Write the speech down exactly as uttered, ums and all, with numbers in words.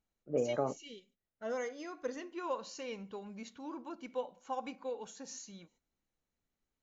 Sì, vero? sì. Allora, io per esempio sento un disturbo tipo fobico ossessivo.